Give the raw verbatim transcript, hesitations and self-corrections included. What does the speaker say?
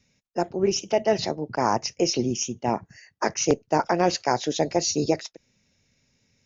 La publicitat dels advocats és lícita, excepte en els casos en què sigui expressament prohibida.